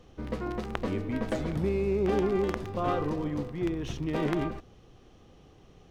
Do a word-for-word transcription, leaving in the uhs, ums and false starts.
Не бить зимит порою бешней,